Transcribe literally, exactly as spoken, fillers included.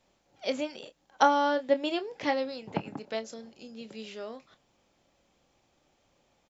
as in uh the minimum calorie intake depends on individual